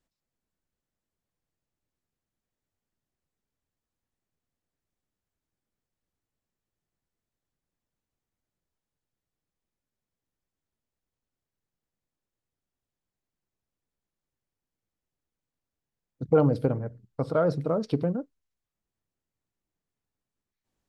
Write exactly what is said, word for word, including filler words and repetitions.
Espérame, espérame. Otra vez, otra vez, qué pena.